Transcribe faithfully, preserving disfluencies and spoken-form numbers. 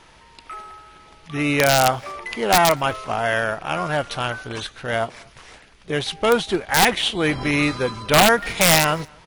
The, uh, get out of my fire. I don't have time for this crap. They're supposed to actually be the dark hands